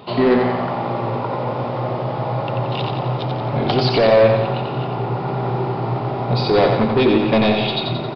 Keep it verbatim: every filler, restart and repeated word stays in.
Here, there's this guy. Let's see, I completely finished